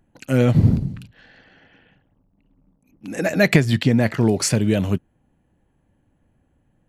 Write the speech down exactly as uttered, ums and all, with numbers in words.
Ö, ne, ne kezdjük ilyen nekrológszerűen, hogy